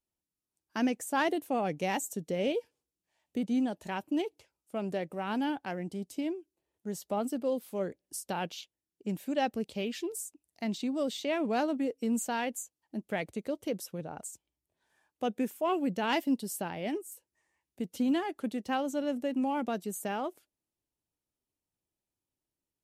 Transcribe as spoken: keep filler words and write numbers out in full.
I'm excited for our guest today, Bedina Tratnik from the Agrana R and D team, responsible for starch in food applications, and she will share valuable insights and practical tips with us. But before we dive into science, Bedina, could you tell us a little bit more about yourself?